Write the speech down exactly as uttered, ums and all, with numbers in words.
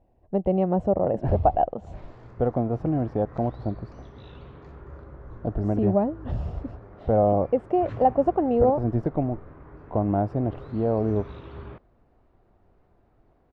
me tenía más horrores preparados. Pero cuando estás en la universidad, ¿cómo te sentiste? El primer sí, día. Igual. Pero... Es que la cosa conmigo... ¿Te sentiste como con más energía o digo...